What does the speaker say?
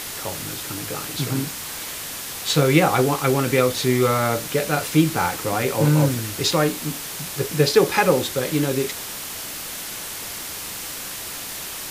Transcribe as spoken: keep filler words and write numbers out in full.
Colin, those kind of guys, mm-hmm. right? So yeah, I want I want to be able to uh, get that feedback, right? Of, mm. of, it's like they're still pedals, but you know the